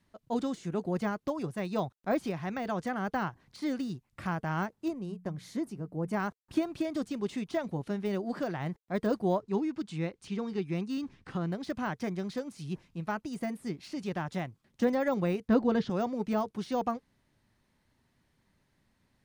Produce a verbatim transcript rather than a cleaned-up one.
欧洲许多国家都有在用，而且还卖到加拿大、智利、卡达、印尼等十几个国家，偏偏就进不去战火纷飞的乌克兰。而德国犹豫不决，其中一个原因可能是怕战争升级，引发第三次世界大战。专家认为，德国的首要目标不是要帮